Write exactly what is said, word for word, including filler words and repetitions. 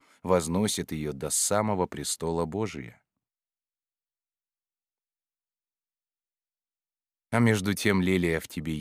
возносит ее до самого престола Божия. А между тем лелия в тебе